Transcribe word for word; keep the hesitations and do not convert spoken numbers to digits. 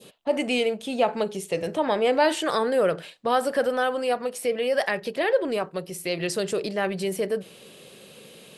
Hadi diyelim ki yapmak istedin. Tamam, yani ben şunu anlıyorum. Bazı kadınlar bunu yapmak isteyebilir ya da erkekler de bunu yapmak isteyebilir. Sonuçta o illa bir cinsiyete